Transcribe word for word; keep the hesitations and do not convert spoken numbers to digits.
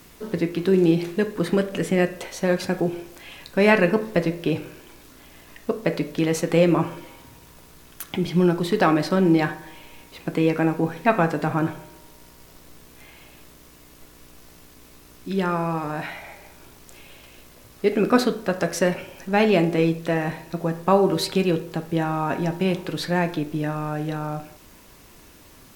õppetüki tunni lõpus mõtlesin, et see oleks nagu ka järg õppetüki, õppetükile see teema, mis mul nagu südames on ja mis ma teiega nagu jagada tahan. Ja, ja ütleme, kasutatakse väljendeid nagu, et Paulus kirjutab ja, ja Peetrus räägib ja, ja